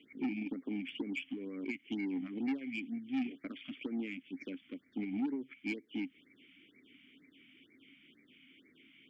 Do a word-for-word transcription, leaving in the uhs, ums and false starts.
и потому в том, что эти влияния идеи распространяются часто по всему миру, и эти